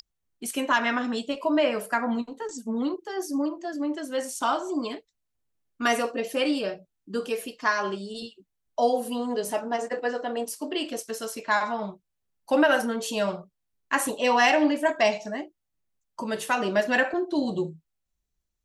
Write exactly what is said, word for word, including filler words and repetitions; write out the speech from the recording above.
esquentar a minha marmita e comer. Eu ficava muitas, muitas, muitas, muitas vezes sozinha, mas eu preferia do que ficar ali ouvindo, sabe? Mas depois eu também descobri que as pessoas ficavam, como elas não tinham... Assim, eu era um livro aberto, né? Como eu te falei, mas não era com tudo.